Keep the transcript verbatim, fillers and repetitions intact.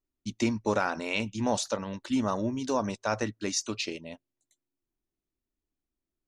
I temporanee dimostrano un clima umido a metà del Pleistocene.